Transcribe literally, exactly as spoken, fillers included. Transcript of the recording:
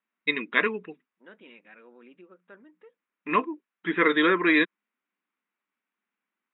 Tiene un cargo, po. ¿No tiene cargo político actualmente? No, po. Si se retiró de Providencia.